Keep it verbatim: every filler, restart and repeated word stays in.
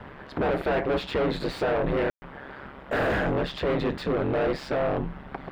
As a matter of fact, let's change the sound here. Let's change it to a nice, um,